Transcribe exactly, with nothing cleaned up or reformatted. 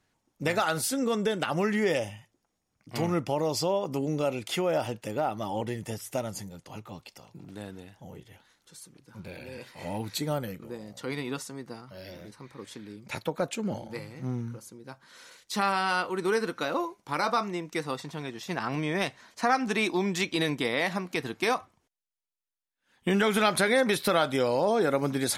내가 안 쓴 건데 남을 위해 돈을 음. 벌어서 누군가를 키워야 할 때가 아마 어른이 됐다는 생각도 할 것 같기도 하고. 네네. 오히려. 좋습니다. 네. 네. 어우, 찡하네, 이거. 네. 저희는 이렇습니다. 네. 삼팔오칠님. 다 똑같죠, 뭐. 네. 음. 그렇습니다. 자, 우리 노래 들을까요? 바라밤님께서 신청해주신 악뮤의 사람들이 움직이는 게 함께 들을게요. 윤정수 남창의 미스터 라디오. 여러분들이